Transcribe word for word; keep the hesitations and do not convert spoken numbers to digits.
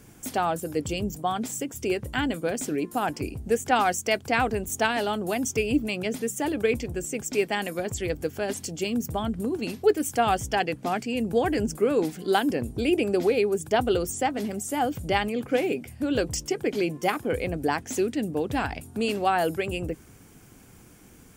Stars at the James Bond sixtieth anniversary party. The stars stepped out in style on Wednesday evening as they celebrated the sixtieth anniversary of the first James Bond movie with a star-studded party in Warden's Grove, London. Leading the way was double oh seven himself, Daniel Craig, who looked typically dapper in a black suit and bow tie. Meanwhile, bringing the